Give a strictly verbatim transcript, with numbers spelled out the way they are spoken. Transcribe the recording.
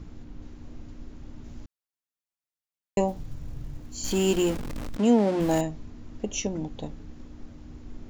Сири не умная почему-то.